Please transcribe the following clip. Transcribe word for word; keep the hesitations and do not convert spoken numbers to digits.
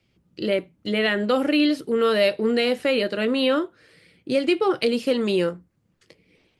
Le, le dan dos reels, uno de un D F y otro de mío, y el tipo elige el mío.